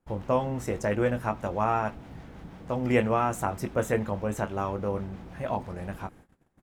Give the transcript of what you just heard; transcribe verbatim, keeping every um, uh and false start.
ผมต้องเสียใจด้วยนะครับแต่ว่าต้องเรียนว่า สามสิบเปอร์เซ็นต์ ของบริษัทเราโดนให้ออกหมดเลยนะครับ